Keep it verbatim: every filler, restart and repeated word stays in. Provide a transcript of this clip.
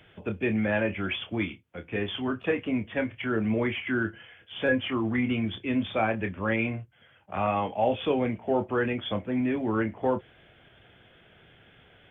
the Bin Manager suite. Okay, so we're taking temperature and moisture sensor readings inside the grain. Uh, also incorporating something new, we're incorporating